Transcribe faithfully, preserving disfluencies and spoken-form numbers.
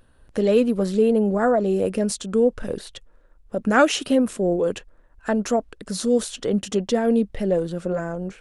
The lady was leaning wearily against the doorpost, but now she came forward and dropped exhausted into the downy pillows of a lounge.